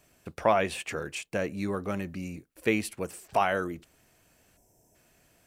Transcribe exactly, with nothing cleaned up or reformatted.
surprise, church, that you are going to be faced with fiery